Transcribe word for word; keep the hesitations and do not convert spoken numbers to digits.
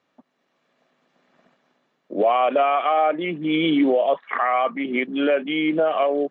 وعلى آله وأصحابه الذين أوفوا